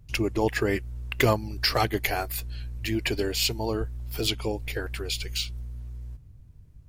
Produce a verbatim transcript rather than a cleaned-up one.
to adulterate gum tragacanth due to their similar physical characteristics.